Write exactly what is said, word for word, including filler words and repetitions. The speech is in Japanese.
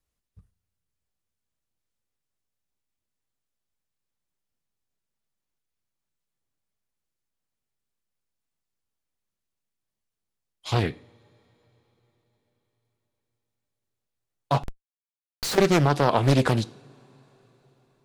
はい。あ、それでまたアメリカに